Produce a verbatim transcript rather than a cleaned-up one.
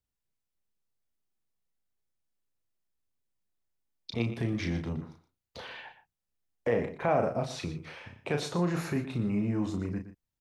Entendido. É, cara, assim, questão de fake news,